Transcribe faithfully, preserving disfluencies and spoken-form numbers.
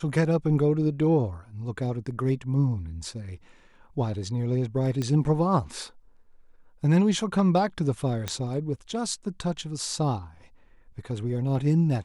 She'll get up and go to the door and look out at the great moon and say, "Why, it is nearly as bright as in Provence." And then we shall come back to the fireside with just the touch of a sigh, because we are not in that